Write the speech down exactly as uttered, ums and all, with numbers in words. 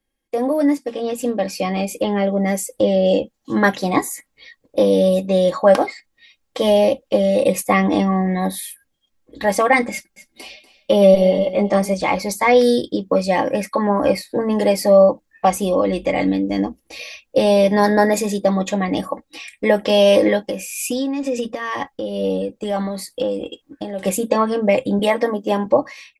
Tengo unas pequeñas inversiones en algunas eh, máquinas eh, de juegos que eh, están en unos restaurantes. Eh, entonces ya eso está ahí y pues ya es como es un ingreso pasivo literalmente, ¿no? Eh, no, no necesita mucho manejo. Lo que, lo que sí necesita, eh, digamos, eh, en lo que sí tengo que inver- invierto mi tiempo